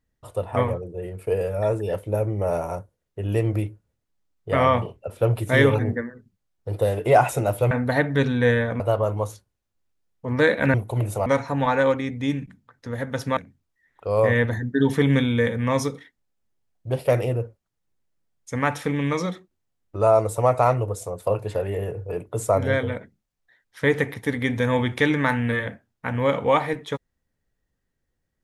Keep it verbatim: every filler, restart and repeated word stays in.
اخطر حاجة اه زي في هذه افلام آه، الليمبي، اه. يعني افلام كتير ايوه كان يعني. جميل. انت ايه احسن افلام انا بحب ال ده بقى المصري؟ والله انا الكوميدي سمعت. الله يرحمه علاء ولي الدين كنت بحب اسمع. اه. آه بحب له فيلم ال- الناظر. بيحكي عن ايه ده؟ سمعت فيلم الناظر؟ لا انا سمعت عنه بس ما اتفرجتش عليه، إيه القصة عن ايه لا ده؟ لا، فايتك كتير جدا. هو بيتكلم عن عن وا- واحد